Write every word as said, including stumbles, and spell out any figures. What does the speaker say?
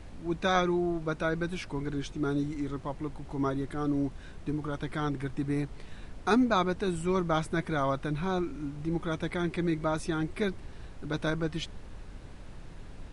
وتار و بەتایبەتش کۆنگرە نیشتیمانی ڕپابلک و کۆماریەکان و دیموکراتەکان گرتی بێ ئەم بابەتە زۆر باس نەکراوە تەنها دیموکراتەکان کەمێک باسییان کرد بەتایبەتش